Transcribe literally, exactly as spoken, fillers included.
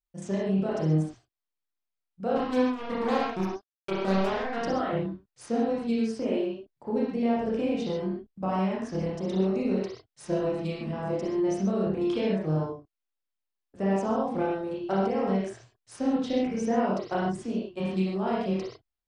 So many buttons. But it's a lot of time. So if you say, quit the application, by accident it will do it. So if you have it in this mode, be careful. That's all from me, Adelix. So check this out and see if you like it.